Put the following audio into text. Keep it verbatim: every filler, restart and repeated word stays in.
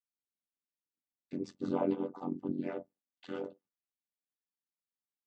Insbesondere komponierte